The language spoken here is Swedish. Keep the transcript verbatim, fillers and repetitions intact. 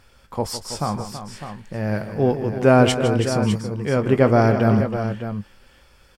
kostsamt. Eh, och, och där skulle liksom övriga världen